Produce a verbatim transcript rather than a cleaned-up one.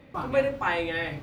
ไม่ได้ไปไง